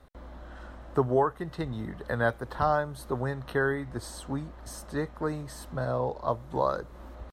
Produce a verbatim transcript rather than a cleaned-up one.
The war continued, and at the times the wind carried the sweet, sickly smell of blood.